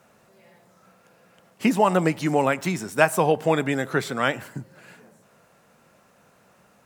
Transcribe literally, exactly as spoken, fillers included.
He's wanting to make you more like Jesus. That's the whole point of being a Christian, right?